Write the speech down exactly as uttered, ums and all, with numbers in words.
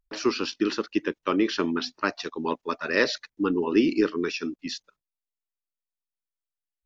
diversos estils arquitectònics amb mestratge com el plateresc, manuelí i renaixentista.